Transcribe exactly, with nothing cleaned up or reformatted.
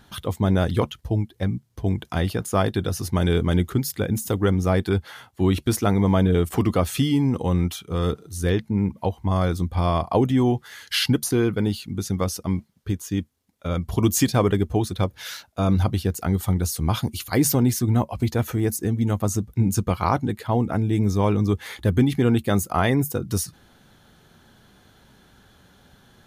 auf meiner j punkt m punkt eichert Seite. Das ist meine meine Künstler-Instagram-Seite, wo ich bislang immer meine Fotografien und äh, selten auch mal so ein paar Audioschnipsel, wenn ich ein bisschen was am P C äh, produziert habe oder gepostet habe, ähm, habe ich jetzt angefangen, das zu machen. Ich weiß noch nicht so genau, ob ich dafür jetzt irgendwie noch was einen separaten Account anlegen soll und so. Da bin ich mir noch nicht ganz eins. Das